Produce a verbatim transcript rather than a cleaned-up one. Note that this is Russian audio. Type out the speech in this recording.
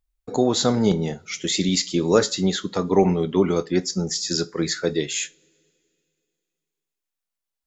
Никакого сомнения, что сирийские власти несут огромную долю ответственности за происходящее.